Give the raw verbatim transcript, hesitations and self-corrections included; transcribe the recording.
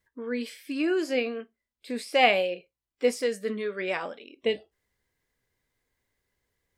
refusing to say, this is the new reality. That